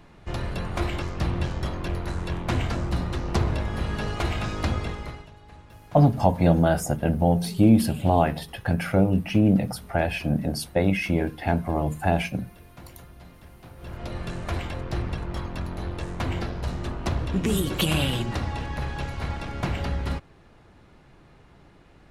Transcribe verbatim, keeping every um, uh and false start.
Other popular method involves use of light to control gene expression in spatio-temporal fashion. Be game.